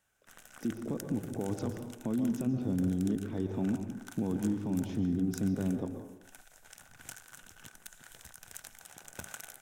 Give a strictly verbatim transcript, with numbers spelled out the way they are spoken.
節骨木果汁可以增強免疫系統和預防傳染性病毒。